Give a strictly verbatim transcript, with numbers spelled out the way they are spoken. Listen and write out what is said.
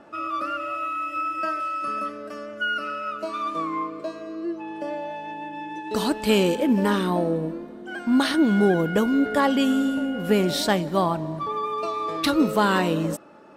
Có thể nào mang mùa đông Cali về Sài Gòn trong vài